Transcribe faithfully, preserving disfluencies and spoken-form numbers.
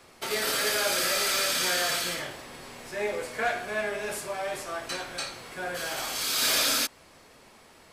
Get rid of it any which way I can. See, it was cutting better this way, so I cut it, cut it out.